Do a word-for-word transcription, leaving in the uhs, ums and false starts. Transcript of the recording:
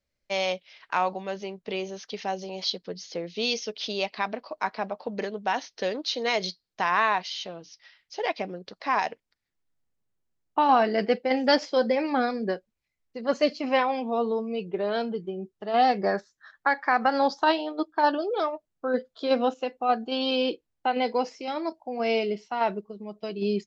É, há algumas empresas que fazem esse tipo de serviço que acaba, co- acaba cobrando bastante, né, de taxas. Será que é muito caro? Olha, depende da sua demanda. Se você tiver um volume grande de entregas, acaba não saindo caro, não, porque você pode estar negociando com ele, sabe, com os motoristas.